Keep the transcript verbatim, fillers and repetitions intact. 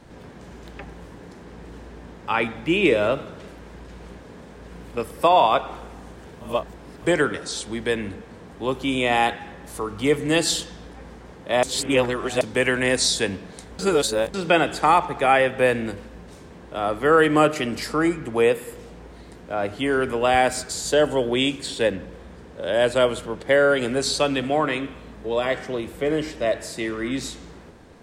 idea, the thought of bitterness. We've been looking at forgiveness as bitterness, and this has been a topic I have been uh, very much intrigued with uh, here the last several weeks, and as I was preparing, and this Sunday morning we'll actually finish that series.